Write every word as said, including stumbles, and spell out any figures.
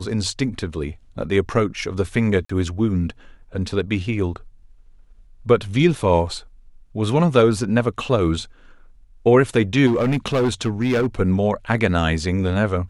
instinctively at the approach of the finger to his wound until it be healed. But Villefort was one of those that never close, or if they do, only close to reopen more agonizing than ever.